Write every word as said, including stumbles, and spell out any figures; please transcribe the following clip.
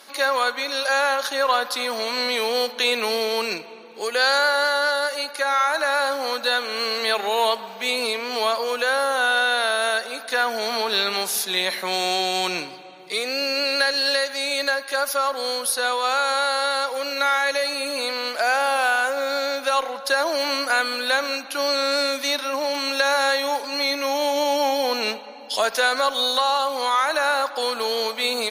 وبالآخرة هم يوقنون أولئك على هدى من ربهم وأولئك هم المفلحون إن الذين كفروا سواء عليهم أنذرتهم أم لم تنذرهم لا يؤمنون ختم الله على قلوبهم